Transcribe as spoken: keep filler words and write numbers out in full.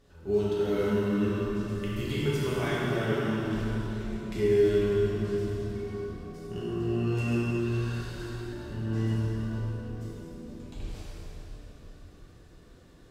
Und ähm, wie geht man jetzt noch ein? Ähm, ge, mm, mm.